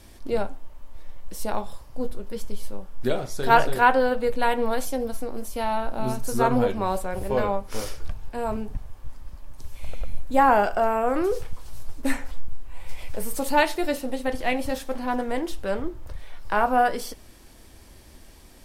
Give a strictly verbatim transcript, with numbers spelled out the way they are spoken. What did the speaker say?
Ja, ist ja auch gut und wichtig so. Ja, safe, Gra- safe. Gerade wir kleinen Mäuschen müssen uns ja äh, zusammen hochmausern, voll, genau. Voll. Ähm, ja, ähm, es ist total schwierig für mich, weil ich eigentlich der spontane Mensch bin, aber ich